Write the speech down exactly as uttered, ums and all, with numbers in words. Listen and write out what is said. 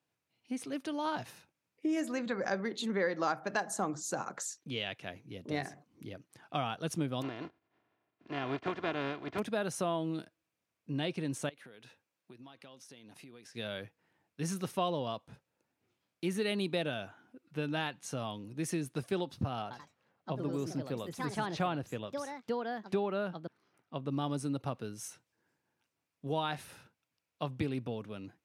He's lived a life. He has lived a, a rich and varied life, but that song sucks. Yeah, okay. Yeah, it does. Yeah. yeah. All right, let's move on then. Now, we've talked about a we talked about a song, Naked and Sacred, with Mike Goldstein a few weeks ago. This is the follow-up. Is it any better than that song? This is the Phillips part of, of the, the Wilson, Wilson Phillips. Phillips. This China is China Phillips. Phillips. Daughter, daughter, daughter of, the, of the Mamas and the Papas. Wife of Billy Baldwin.